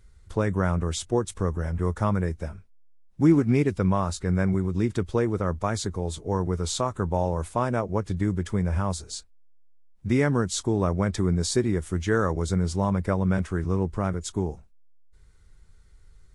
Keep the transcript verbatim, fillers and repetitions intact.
playground or sports program to accommodate them. We would meet at the mosque and then we would leave to play with our bicycles or with a soccer ball or find out what to do between the houses. The Emirates school I went to in the city of Fujairah was an Islamic elementary little private school.